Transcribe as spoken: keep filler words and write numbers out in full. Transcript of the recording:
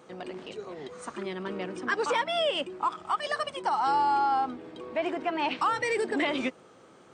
malagkit. Sa kanya naman meron sa... Abo si Ami! Okay lang kami dito. Um, very good kami. Oh, very good kami. Very good.